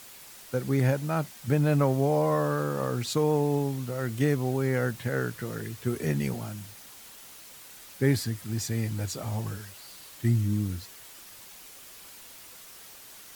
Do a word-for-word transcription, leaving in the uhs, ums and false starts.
that we had not been in a war or sold or gave away our territory to anyone. Basically saying that's ours to use.